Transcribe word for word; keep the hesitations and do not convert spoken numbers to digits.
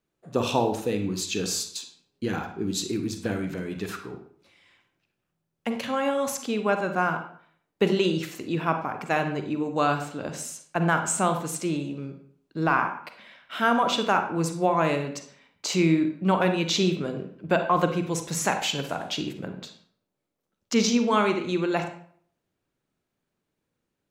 the whole thing was just, yeah, it was, it was very, very difficult. And can I ask you whether that belief that you had back then that you were worthless and that self-esteem lack, how much of that was wired to not only achievement, but other people's perception of that achievement? Did you worry that you were left